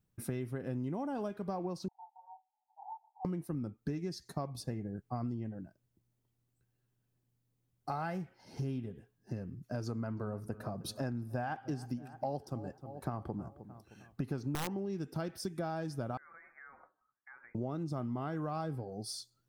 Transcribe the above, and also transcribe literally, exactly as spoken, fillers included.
favorite. And you know what I like about Willson? Coming from the biggest Cubs hater on the internet. I hated him as a member of the Cubs, and that is the ultimate compliment. Because normally the types of guys that I ones on my rivals